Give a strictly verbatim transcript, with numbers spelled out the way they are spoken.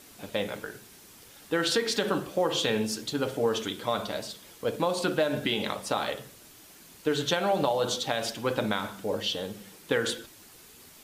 F A member. There are six different portions to the forestry contest, with most of them being outside. There's a general knowledge test with a math portion. There's